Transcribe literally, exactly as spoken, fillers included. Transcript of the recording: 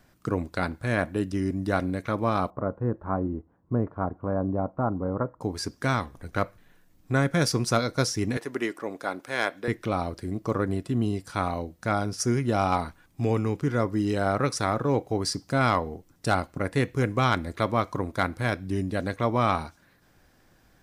กรมการแพทย์ได้ยืนยันนะครับว่าประเทศไทยไม่ขาดแคลนยาต้านไวรัสโควิด สิบเก้า นะครับนายแพทย์สมศักดิ์ อักษิณอธิบดีกรมการแพทย์ได้กล่าวถึงกรณีที่มีข่าวการซื้อยาโมนูพิราเวียรักษาโรคโควิด สิบเก้า จากประเทศเพื่อนบ้านนะครับว่ากรมการแพทย์ยืนยันนะครับว่า